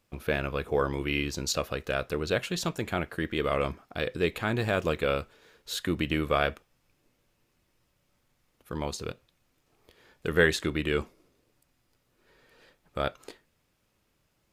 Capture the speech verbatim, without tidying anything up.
fan of like horror movies and stuff like that, there was actually something kind of creepy about them. I, they kind of had like a Scooby-Doo vibe for most of it. They're very Scooby-Doo. But